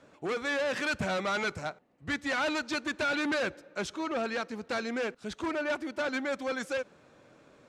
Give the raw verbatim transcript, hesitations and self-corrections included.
وهذه اخرتها معناتها بيتي على جدي تعليمات. شكون اللي يعطي في التعليمات؟ شكون اللي يعطي في التعليمات واللي